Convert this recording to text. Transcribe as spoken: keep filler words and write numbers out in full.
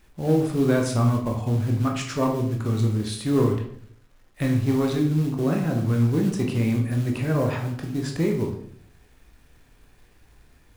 All through that summer, Pahom had much trouble because of the steward, and he was even glad when winter came and the cattle had to be stabled.